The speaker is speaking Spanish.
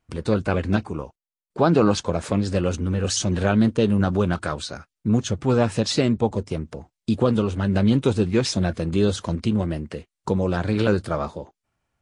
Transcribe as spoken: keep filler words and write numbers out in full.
completó el tabernáculo. Cuando los corazones de los números son realmente en una buena causa, mucho puede hacerse en poco tiempo, y cuando los mandamientos de Dios son atendidos continuamente, como la regla de trabajo,